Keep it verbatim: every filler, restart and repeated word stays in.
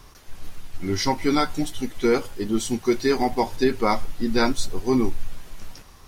Le championnat constructeurs est de son côté remporté par Idams-Renault.